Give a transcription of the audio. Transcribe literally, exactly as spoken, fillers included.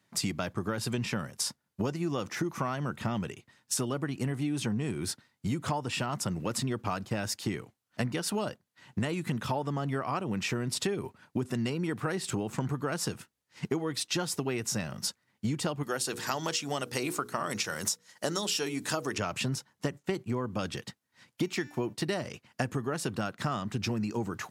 To you by Progressive Insurance. Whether you love true crime or comedy, celebrity interviews or news, you call the shots on what's in your podcast queue. And guess what? Now you can call them on your auto insurance too with the Name Your Price tool from Progressive. It works just the way it sounds. You tell Progressive how much you want to pay for car insurance, and they'll show you coverage options that fit your budget. Get your quote today at progressive dot com to join the over